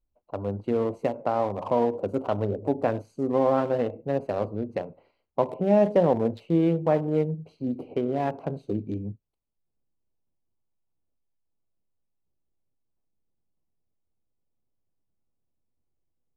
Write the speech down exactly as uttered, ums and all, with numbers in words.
他们就吓到，然后可是他们也不甘示弱啊。那些那个小老鼠就讲，OK 啊，这样我们去外面 P K 啊，看谁赢。